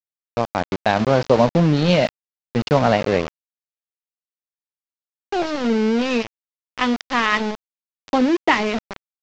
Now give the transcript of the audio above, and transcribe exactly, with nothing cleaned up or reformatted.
ก็ฝากติดตามด้วยส่วนวันพรุ่งนี้เป็นช่วงอะไรเอ่ยพรุ่งนี้อังคารคนใจ